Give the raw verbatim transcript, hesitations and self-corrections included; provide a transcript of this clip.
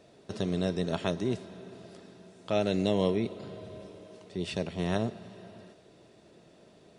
من هذه الأحاديث. قال النووي في شرحها: